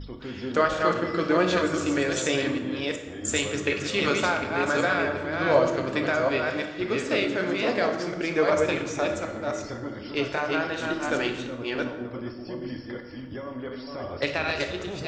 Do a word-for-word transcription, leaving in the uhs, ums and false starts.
Então acho que foi um filme que eu dei uma chance assim mesmo, sem, sem perspectiva, sabe? Ah, mas ah, do Oscar, eu vou tentar ver. E gostei, foi muito legal, me surpreendeu bastante, sabe? Ele tá na Netflix também. Ele tá na Netflix.